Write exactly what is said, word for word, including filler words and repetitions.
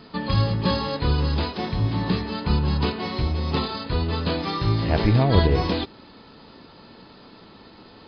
Happy holidays.